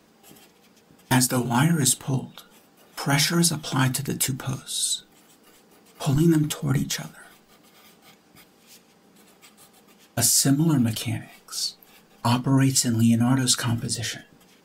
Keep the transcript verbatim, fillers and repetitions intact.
As the wire is pulled, pressure is applied to the two posts, pulling them toward each other. A similar mechanics operates in Leonardo's composition